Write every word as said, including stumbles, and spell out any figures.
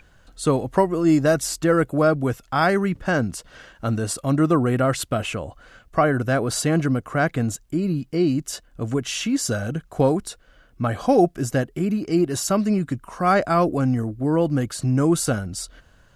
So appropriately, that's Derek Webb with I Repent on this Under the Radar special. Prior to that was Sandra McCracken's eighty-eight, of which she said, quote, "My hope is that eighty-eight is something you could cry out when your world makes no sense.